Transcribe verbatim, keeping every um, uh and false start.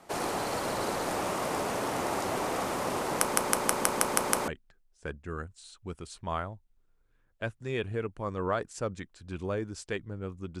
Right, said Durrance with a smile. Ethne had hit upon the right subject to delay the statement of the